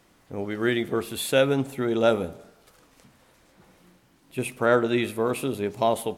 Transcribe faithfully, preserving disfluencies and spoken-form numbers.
And we'll be reading verses seven through eleven. Just prior to these verses, the Apostle